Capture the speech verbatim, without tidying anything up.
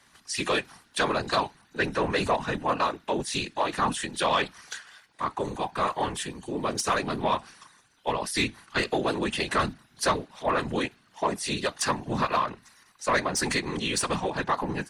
此舉將唔能夠令到美國喺烏克蘭保持外交存在。白宮國家安全顧問沙利文話，俄羅斯喺奧運會期間就可能會開始入侵烏克蘭。沙利文星期五二月十一號喺白宮日